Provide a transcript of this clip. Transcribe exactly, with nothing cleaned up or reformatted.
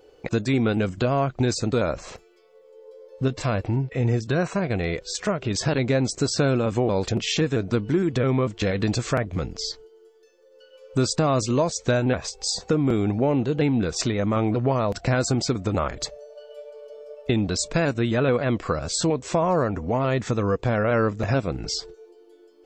the demon of darkness and earth. The Titan, in his death agony, struck his head against the solar vault and shivered the blue dome of jade into fragments. The stars lost their nests, the moon wandered aimlessly among the wild chasms of the night. In despair the Yellow Emperor sought far and wide for the repairer of the heavens.